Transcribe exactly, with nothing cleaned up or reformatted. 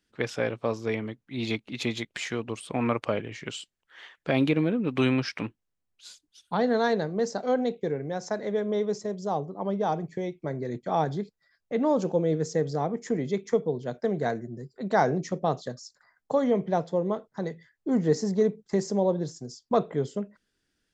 vesaire fazla yemek, yiyecek, içecek bir şey olursa onları paylaşıyorsun. Ben girmedim de duymuştum. Aynen aynen. Mesela örnek veriyorum. Ya sen eve meyve sebze aldın ama yarın köye gitmen gerekiyor acil. E ne olacak o meyve sebze abi? Çürüyecek, çöp olacak değil mi geldiğinde? Geldiğinde çöpe atacaksın. Koyuyorsun platforma, hani ücretsiz gelip teslim alabilirsiniz. Bakıyorsun.